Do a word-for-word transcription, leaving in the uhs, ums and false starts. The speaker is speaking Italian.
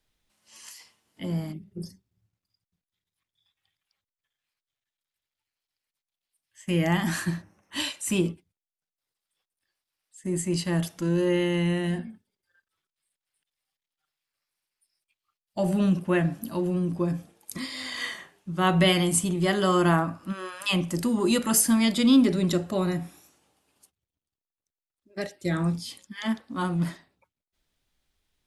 Eh, sì, eh? Sì, sì, sì, certo. eh, Ovunque, ovunque. Va bene, Silvia. Allora, mm, niente, tu, io prossimo viaggio in India, tu in Giappone. Divertiamoci, eh? Vabbè.